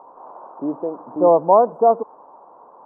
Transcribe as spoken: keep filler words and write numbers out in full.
Do you think? Do so you, if Mark Zuckerberg